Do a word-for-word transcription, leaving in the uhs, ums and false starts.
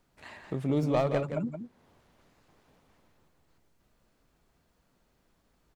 بفلوس بقى وكده.